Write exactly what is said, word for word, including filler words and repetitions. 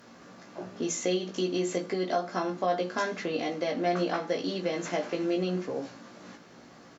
He said it is a good outcome for the country and that many of the events had been meaningful.